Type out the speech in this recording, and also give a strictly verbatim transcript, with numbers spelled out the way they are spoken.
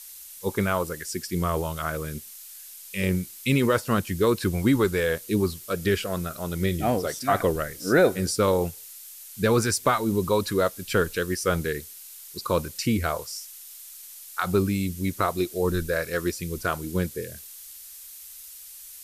Okinawa is like a sixty mile long island. And any restaurant you go to, when we were there, it was a dish on the on the menu. Oh, it was like snap. taco rice. Really? And so there was this spot we would go to after church every Sunday. It was called the Tea House. I believe we probably ordered that every single time we went there.